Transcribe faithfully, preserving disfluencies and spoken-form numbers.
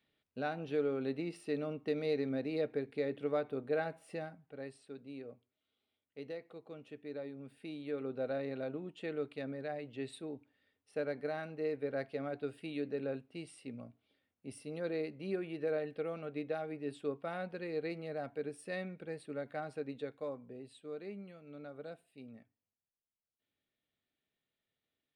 L'angelo le disse: non temere Maria, perché hai trovato grazia presso Dio. Ed ecco concepirai un figlio, lo darai alla luce e lo chiamerai Gesù. Sarà grande e verrà chiamato figlio dell'Altissimo. Il Signore Dio gli darà il trono di Davide suo padre e regnerà per sempre sulla casa di Giacobbe e il suo regno non avrà fine.